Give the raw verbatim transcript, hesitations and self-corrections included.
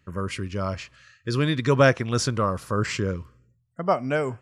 anniversary, Josh, is we need to go back and listen to our first show. How about no?